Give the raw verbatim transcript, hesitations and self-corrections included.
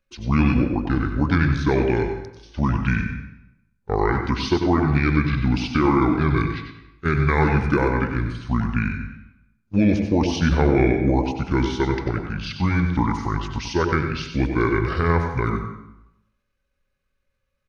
It's really what we're getting. We're getting Zelda three D. Alright, they're separating the image into a stereo image, and now you've got it in three D. We'll of course see how well it works because seven twenty p screen, thirty frames per second, you split that in half, now you're